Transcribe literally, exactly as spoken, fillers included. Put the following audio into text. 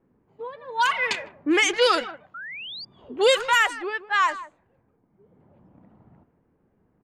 Go in the water. Man, dude. Do it fast. Do it fast.